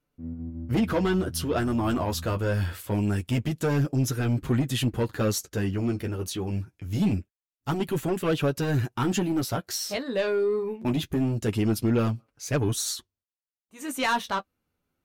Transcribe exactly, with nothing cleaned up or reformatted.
Willkommen zu einer neuen Ausgabe von Geh bitte, unserem politischen Podcast der jungen Generation Wien. Am Mikrofon für euch heute Angelina Sachs. Hello. Und ich bin der Clemens Müller. Servus. Dieses Jahr startet